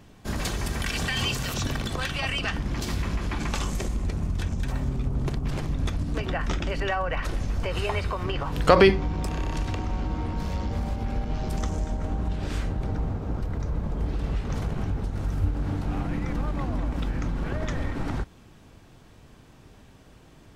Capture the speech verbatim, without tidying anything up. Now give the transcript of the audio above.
Están listos. Golpe arriba. Venga, es la hora. Te vienes conmigo. Copy.